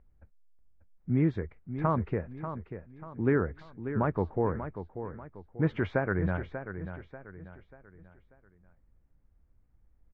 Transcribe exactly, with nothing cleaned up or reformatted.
Music, Music Tom Kitt. Tom Kitt. Lyrics, Lyrics Michael Corey. Michael Corey. Mister Saturday Night. Mister Saturday Night.